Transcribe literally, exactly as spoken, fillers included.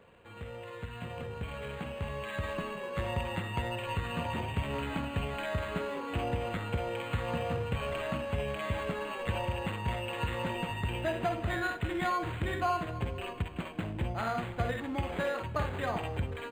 Faites entrer le client suivant. Installez-vous mon frère patient.